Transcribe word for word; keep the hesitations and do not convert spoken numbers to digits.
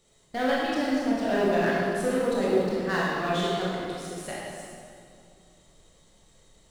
Now let me turn this matter over and consider what I ought to have if I should help you to success.